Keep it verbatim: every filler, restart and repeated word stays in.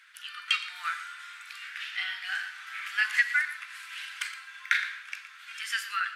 You could put more. And uh, black pepper. This is what